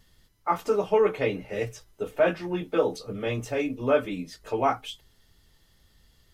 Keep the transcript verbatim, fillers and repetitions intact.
After the hurricane hit, the federally built and maintained levees collapsed.